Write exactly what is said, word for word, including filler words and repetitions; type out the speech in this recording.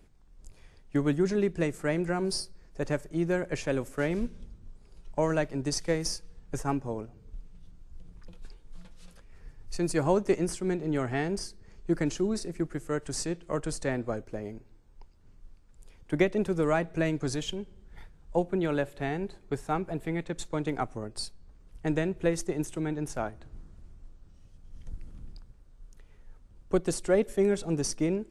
You will usually play frame drums that have either a shallow frame or, like in this case, a thumb hole. Since you hold the instrument in your hands, you can choose if you prefer to sit or to stand while playing. To get into the right playing position, open your left hand with thumb and fingertips pointing upwards, and then place the instrument inside. Put the straight fingers on the skin